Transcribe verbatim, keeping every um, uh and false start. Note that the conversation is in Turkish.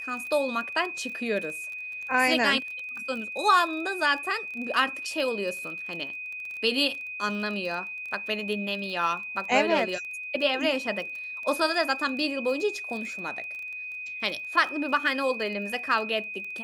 frekansta olmaktan çıkıyoruz. Sürekli aynı Aynen. frekansta olmuyoruz. O anda zaten artık şey oluyorsun hani beni anlamıyor. Bak beni dinlemiyor. Bak böyle oluyor. Evet. Bir evre yaşadık. O sırada da zaten bir yıl boyunca hiç konuşmadık. Hani farklı bir bahane oldu elimize, kavga ettik.